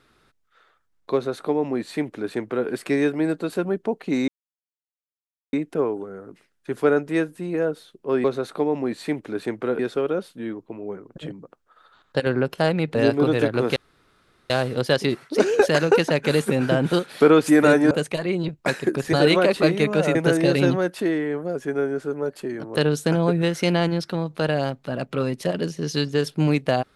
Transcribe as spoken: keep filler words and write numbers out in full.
Cosas como muy simples, siempre, es que diez minutos es muy poquito, weón. Si fueran diez días o diez cosas como muy simples, siempre diez horas, yo digo como, bueno, chimba. Pero es lo que hay, mi Diez pedazo, será lo minuticos. que hay. O sea, sí, sí, sea lo que sea que le estén dando, Pero cien cien años, putas cariño. Cualquier cosa, cien es más marica, cualquier chimba, cien cosita es años es cariño. más chimba, cien años es más chimba. Pero usted no vive cien años como para, para aprovechar, eso, eso ya es muy tarde.